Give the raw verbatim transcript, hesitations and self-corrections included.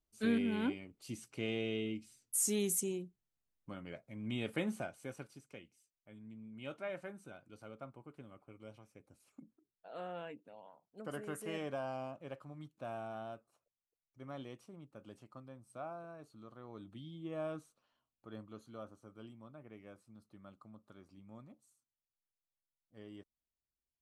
Ujú. sé, cheesecakes. Sí, sí. Bueno, mira, en mi defensa sé hacer cheesecakes. En mi, mi otra defensa los hago tan poco que no me acuerdo las recetas. Ay, no, no Pero puede creo que ser. era, era como mitad crema de leche y mitad leche condensada. Eso lo revolvías. Por ejemplo, si lo vas a hacer de limón, agregas, si no estoy mal, como tres limones. Eh, y